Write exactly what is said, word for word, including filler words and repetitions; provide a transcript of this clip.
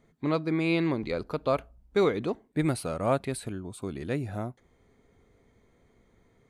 منظمين مونديال قطر بيوعدوا بمسارات يسهل الوصول إليها